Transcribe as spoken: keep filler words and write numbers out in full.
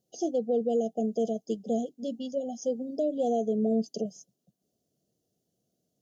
se devuelve a la cantera Tigray debido a la segunda oleada de monstruos.